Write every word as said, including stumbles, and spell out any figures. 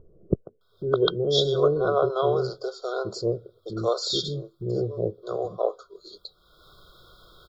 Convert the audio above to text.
She would never know the difference because she didn't know how to read.